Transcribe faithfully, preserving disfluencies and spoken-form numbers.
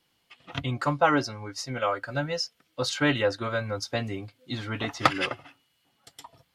In comparison with similar economies, Australia's government spending is relatively low.